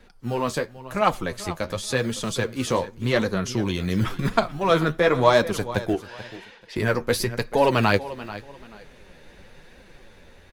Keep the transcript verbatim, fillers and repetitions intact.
mulla on se Graflexi, kato se, missä on se iso mieletön suljin, niin mä, mulla on sellainen pervoajatus, että kun siinä rupesi sitten kolmen aikaa